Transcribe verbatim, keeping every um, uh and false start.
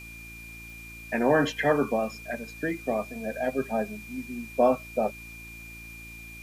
An orange charter bus at a street crossing that advertises easy bus stuff.